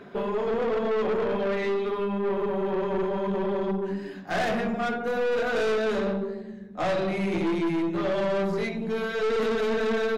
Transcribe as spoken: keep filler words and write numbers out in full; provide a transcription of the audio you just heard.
अहमद अली दो जिक्र